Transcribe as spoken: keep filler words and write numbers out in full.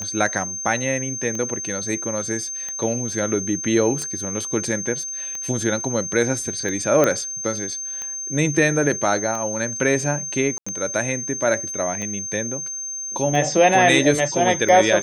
la campaña de Nintendo, porque no sé si conoces cómo funcionan los B P Os, que son los call centers, funcionan como empresas tercerizadoras. Entonces, Nintendo le paga a una empresa que contrata gente para que trabaje en Nintendo, Me como suena con el, ellos me como suena el caso intermediarios.